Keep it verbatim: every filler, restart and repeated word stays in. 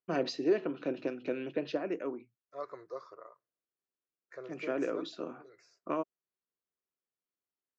ما بس كان كان كان كان ما كانش عالي أوي. آه كان متأخّر آه. كان كانش عالي الKings أوي صح؟ الصراحة. الKings. آه.